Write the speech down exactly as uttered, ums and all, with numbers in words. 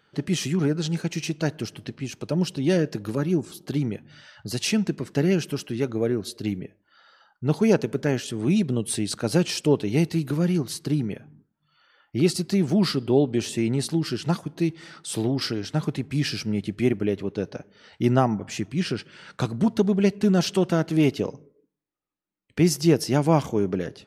Ты пишешь: Юра, я даже не хочу читать то, что ты пишешь, потому что я это говорил в стриме. Зачем ты повторяешь то, что я говорил в стриме? Нахуя ты пытаешься выебнуться и сказать что-то? Я это и говорил в стриме. Если ты в уши долбишься и не слушаешь, нахуй ты слушаешь, нахуй ты пишешь мне теперь, блядь, вот это. И нам вообще пишешь, как будто бы, блядь, ты на что-то ответил. Пиздец, я в ахуе, блядь.